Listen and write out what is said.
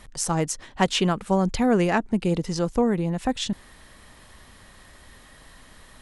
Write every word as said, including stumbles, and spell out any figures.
Besides, had she not voluntarily abnegated his authority and affection?